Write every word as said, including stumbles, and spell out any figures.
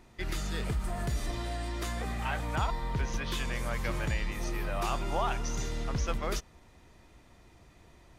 eighty-six. I'm not positioning like I'm an A D C though. I'm Lux. I'm supposed to